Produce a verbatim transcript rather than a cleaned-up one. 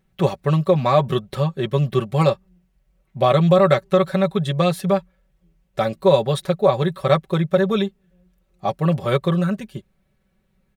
କିନ୍ତୁ ଆପଣଙ୍କ ମାଆ ବୃଦ୍ଧ ଏବଂ ଦୁର୍ବଳ, ବାରମ୍ବାର ଡାକ୍ତରଖାନାକୁ ଯିବା ଆସିବା ତାଙ୍କ ଅବସ୍ଥାକୁ ଆହୁରି ଖରାପ କରିପାରେ ବୋଲି ଆପଣ ଭୟ କରୁନାହାନ୍ତି କି?